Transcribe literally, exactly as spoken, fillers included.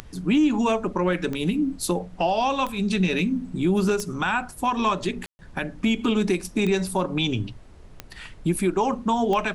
We who have to provide the meaning. So all of engineering uses math for logic and people with experience for meaning. If you don't know what a